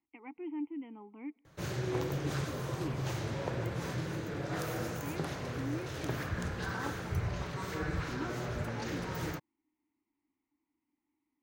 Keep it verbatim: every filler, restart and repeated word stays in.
It represented an alert.